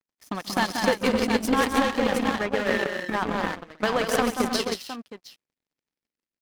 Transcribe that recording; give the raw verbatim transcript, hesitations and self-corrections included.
so much sense. But it, it's not like in a regular, not like, but like some kids, some kids